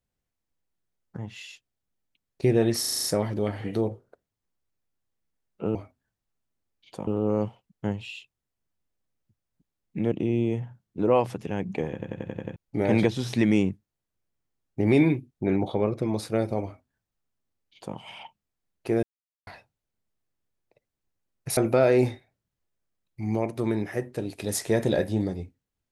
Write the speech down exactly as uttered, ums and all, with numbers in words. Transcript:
ماشي. كده لسه واحد واحد دور. آه، طب آه، ماشي. نقول ايه لرأفت الهجان. كان ماشي. جاسوس لمين؟ لمين؟ للمخابرات المصرية طبعا. صح. كده اسأل بقى ايه، برضه من حتة الكلاسيكيات القديمة دي.